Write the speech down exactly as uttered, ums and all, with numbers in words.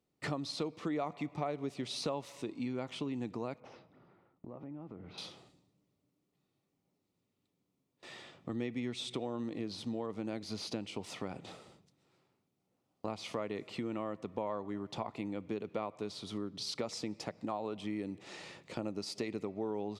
become so preoccupied with yourself that you actually neglect loving others. Or maybe your storm is more of an existential threat. Last Friday at Q and R at the bar, we were talking a bit about this as we were discussing technology and kind of the state of the world.